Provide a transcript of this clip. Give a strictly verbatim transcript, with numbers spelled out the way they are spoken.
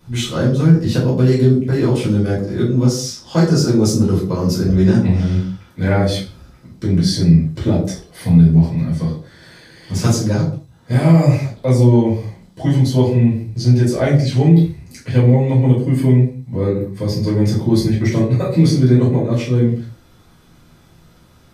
beschreiben sollen. Ich habe auch bei ihr, bei ihr auch schon gemerkt, irgendwas, heute ist irgendwas in der Luft bei uns irgendwie, ne? Mhm. Ja, ich bin ein bisschen platt von den Wochen einfach. Was hast du gehabt? Ja, also Prüfungswochen sind jetzt eigentlich rum. Ich habe morgen nochmal eine Prüfung, weil fast unser ganzer Kurs nicht bestanden hat, müssen wir den nochmal nachschreiben.